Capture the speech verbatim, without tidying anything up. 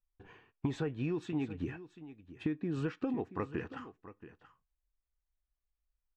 не садился нигде. Все это из-за штанов проклятых.